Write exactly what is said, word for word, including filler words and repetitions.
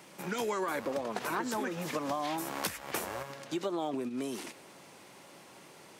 know where I belong. I know where you belong. You belong with me.